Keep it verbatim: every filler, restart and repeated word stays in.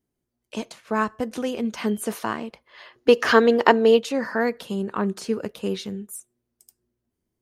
It rapidly intensified, becoming a major hurricane on two occasions.